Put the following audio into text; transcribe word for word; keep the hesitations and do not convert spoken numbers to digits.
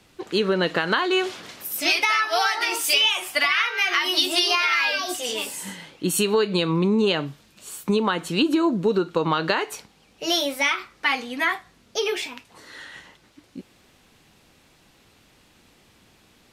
И вы на канале Цветоводы всех стран, объединяйтесь! И сегодня мне снимать видео будут помогать Лиза, Полина, Илюша.